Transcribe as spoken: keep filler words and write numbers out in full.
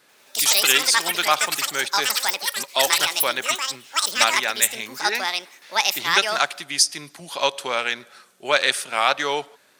Gesprächsrunde machen und ich möchte auch nach vorne bitten Marianne Hengel, Behindertenaktivistin, Buchautorin, O R F Radio,